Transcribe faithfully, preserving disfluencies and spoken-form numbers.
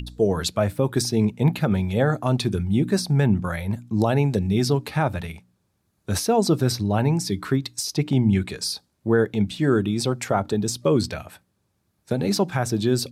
spores by focusing incoming air onto the mucous membrane lining the nasal cavity. The cells of this lining secrete sticky mucus, where impurities are trapped and disposed of. The nasal passages